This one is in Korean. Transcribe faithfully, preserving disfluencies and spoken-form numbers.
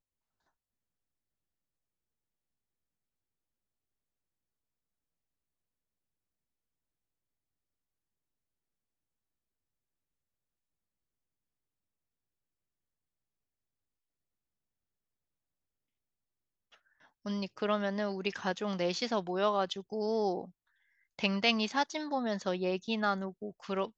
언니, 그러면은 우리 가족 넷이서 모여가지고 댕댕이 사진 보면서 얘기 나누고 그러,